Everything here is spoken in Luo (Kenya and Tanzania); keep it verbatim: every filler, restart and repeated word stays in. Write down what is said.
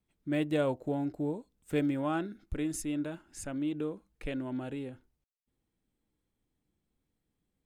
Meja Okonkwo, Femi One, Prince Indah, Samidoh, Ken wa Maria